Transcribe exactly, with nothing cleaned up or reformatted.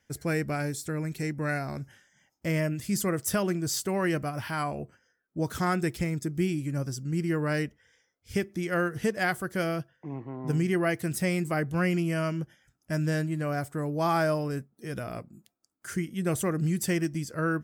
is played by Sterling K. Brown. And he's sort of telling the story about how Wakanda came to be. You know, this meteorite hit the earth, hit Africa. Mm-hmm. The meteorite contained vibranium. And then, you know, after a while, it, it, uh, cre- you know, sort of mutated these herbs